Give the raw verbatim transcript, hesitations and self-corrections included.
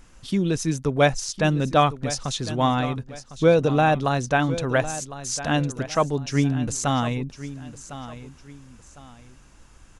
Hueless is the west, and the darkness hushes wide. Where the lad lies down to rest, stands the troubled dream beside.